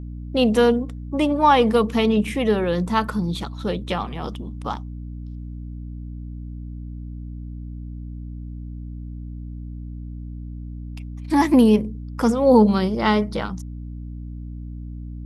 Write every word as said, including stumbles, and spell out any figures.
你的另外一个陪你去的人，他可能想睡觉，你要怎么办？那你，可是我们现在讲，